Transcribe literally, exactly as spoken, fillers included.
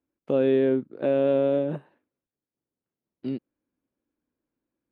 طيب آه... م-